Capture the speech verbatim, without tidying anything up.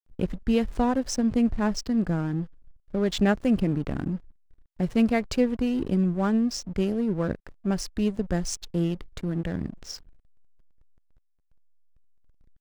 If it be a thought of something past and gone, for which nothing can be done, I think activity in one's daily work must be the best aid to endurance.